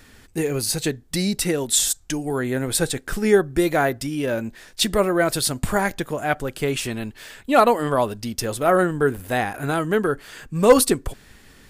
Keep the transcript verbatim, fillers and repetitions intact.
It was such a detailed story, and it was such a clear, big idea, and she brought it around to some practical application. And, you know, I don't remember all the details, but I remember that. And I remember, most important,